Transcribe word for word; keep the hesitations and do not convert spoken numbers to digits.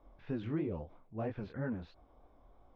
Life is real. Life is earnest.